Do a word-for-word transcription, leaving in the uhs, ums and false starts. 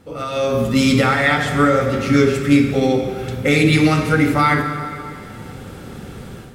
Of the diaspora of the Jewish people, A D one thirty-five.